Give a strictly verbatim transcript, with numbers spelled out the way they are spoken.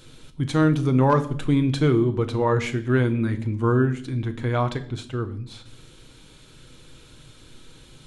We turned to the north between two, but to our chagrin they converged into chaotic disturbance.